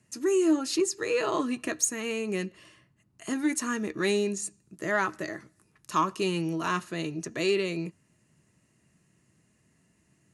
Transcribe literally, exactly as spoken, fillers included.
It's real. She's real, he kept saying. And every time it rains, they're out there talking, laughing, debating.